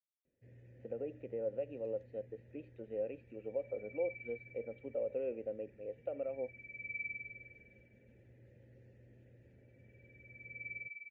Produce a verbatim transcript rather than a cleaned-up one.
Seda kõike teevad vägivallatsejatest kristluse ja ristiusu vastased lootuses, et nad suudavad röövida meilt meie südamerahu